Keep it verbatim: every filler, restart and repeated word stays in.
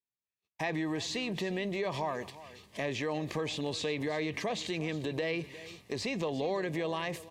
Have you received Him into your heart as your own personal Savior? Are you trusting Him today? Is He the Lord of your life?